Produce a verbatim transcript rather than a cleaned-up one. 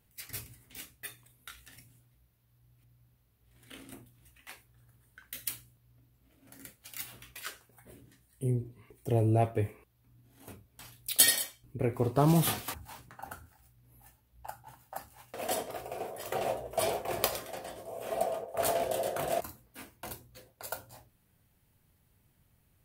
Y traslape. Recortamos.